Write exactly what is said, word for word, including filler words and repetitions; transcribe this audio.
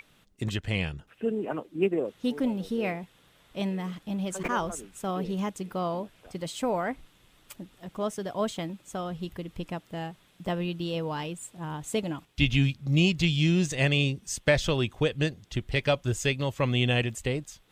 in Japan. He couldn't hear in the, in his house, so he had to go to the shore, uh, close to the ocean, so he could pick up the W D A Y's uh, signal. Did you need to use any special equipment to pick up the signal from the United States?